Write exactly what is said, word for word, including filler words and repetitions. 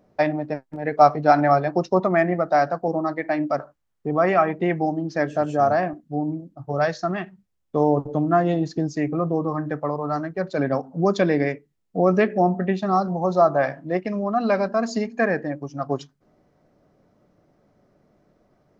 Line में थे, मेरे काफी जानने वाले हैं, कुछ को तो मैंने ही बताया था कोरोना के टाइम पर कि भाई आईटी बूमिंग सेक्टर जा रहा है, बूमिंग हो रहा है इस समय, तो तुम ना ये स्किल सीख लो, दो दो घंटे पढ़ो रोजाना के, और चले जाओ। वो चले गए। और देख कंपटीशन आज बहुत ज्यादा है, लेकिन वो ना लगातार सीखते रहते हैं कुछ ना कुछ।